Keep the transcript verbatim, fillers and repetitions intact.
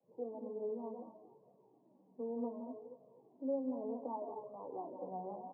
คุณมันรู้ยังรู้ไหมเรื่องในนิกายอุปถากใหญ่ไปแล้ว